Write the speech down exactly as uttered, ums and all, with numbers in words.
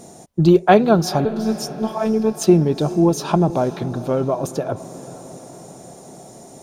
Die Eingangshalle besitzt noch ein über zehn Meter hohes Hammerbalkengewölbe aus der Ep.